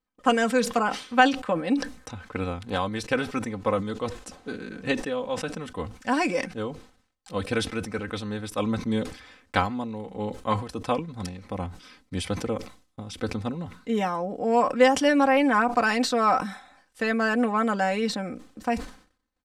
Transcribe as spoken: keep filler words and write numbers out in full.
þannig að þú veist bara velkomin. Takk fyrir það. Já, mér finnst kerfisbreytingar bara mjög gott uh, heiti á, á þættinu sko. Já, ekki? Jú, og kerfisbreytingar er eitthvað sem ég finnst almennt mjög gaman og, og áhugavert að tala um, þannig ég er bara mjög spenntur að, að spjalla um það núna. Já, og við ætlum að reyna bara eins og þegar maður er nú vanalega í þessum þætt